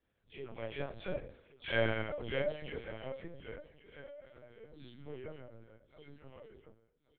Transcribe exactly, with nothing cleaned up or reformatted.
inom våra gränser. Eh, och det är en grej, jag tänkte, eh, börja med